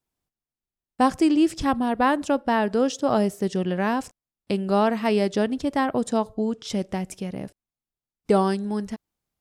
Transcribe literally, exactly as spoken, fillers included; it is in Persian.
وقتی لیف کمربند را برداشت و آهسته جلو رفت، انگار هیجانی که در اتاق بود شدت گرفت. داین منتظر